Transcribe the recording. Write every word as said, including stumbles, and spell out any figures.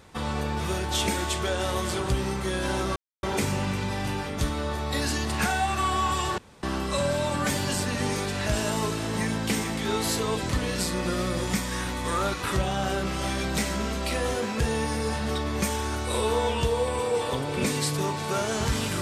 The church bells are ringing. Is it heaven or is it hell? You keep yourself prisoner for a crime you didn't commit. Oh Lord, please stop that.